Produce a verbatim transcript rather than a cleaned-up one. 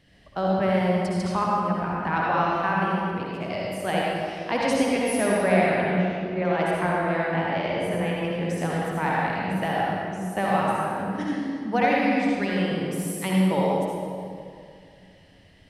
open to talking about that while having three kids. Like, I just think it's so rare, and you realize how rare that is, and I think you're so inspiring. So, so awesome. What are your dreams and goals?